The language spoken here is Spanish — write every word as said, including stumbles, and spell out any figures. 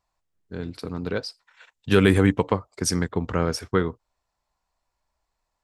el San Andreas. Yo le dije a mi papá que si me compraba ese juego.